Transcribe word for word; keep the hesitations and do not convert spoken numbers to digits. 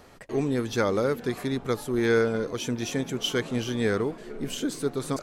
U mnie w dziale w tej chwili pracuje osiemdziesięciu trzech inżynierów i wszyscy to są